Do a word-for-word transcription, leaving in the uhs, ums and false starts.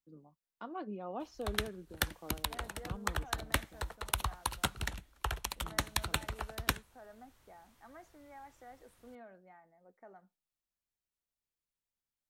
Ama yavaş söylüyoruz yani kolay olarak. Evet, biraz söylemeye çalışmamız lazım. Bunların özelliği böyle hızlı söylemek ya. Ama şimdi yavaş yavaş ısınıyoruz yani. Bakalım.